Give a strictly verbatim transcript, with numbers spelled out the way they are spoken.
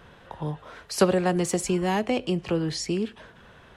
sobre la necesidad de introducir